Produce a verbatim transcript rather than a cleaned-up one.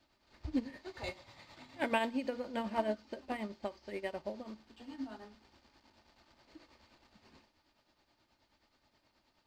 Okay. Never mind, he doesn't know how to sit by himself, so you gotta hold him. Put your hands on him.